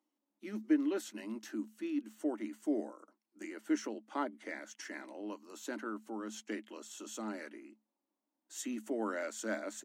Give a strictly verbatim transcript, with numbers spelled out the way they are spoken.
You've been listening to Feed forty-four, the official podcast channel of the Center for a Stateless Society. C four S S